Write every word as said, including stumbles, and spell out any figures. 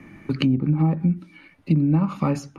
Begebenheiten, die nachweisbar